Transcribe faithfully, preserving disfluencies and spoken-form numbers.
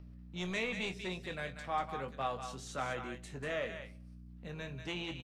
You may be thinking I'm talking about society today, and indeed